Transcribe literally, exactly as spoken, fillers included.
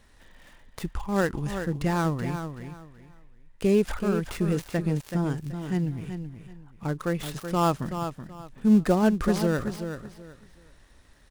to part with her dowry, gave her to his second son, Henry, our gracious sovereign, whom God preserve.